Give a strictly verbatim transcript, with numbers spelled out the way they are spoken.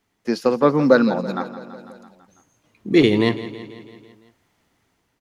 Sì, è stato proprio un bel Modena. Bene.